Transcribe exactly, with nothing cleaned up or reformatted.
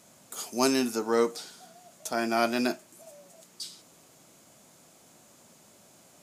one end of the rope, tie a knot in it.